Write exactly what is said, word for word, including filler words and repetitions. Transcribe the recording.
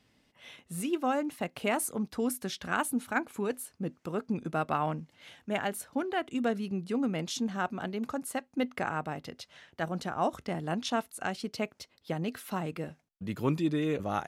Sie wollen verkehrsumtoste Straßen Frankfurts mit Brücken überbauen. Mehr als hundert überwiegend junge Menschen haben an dem Konzept mitgearbeitet. Darunter auch der Landschaftsarchitekt Jannik Feige. Die Grundidee war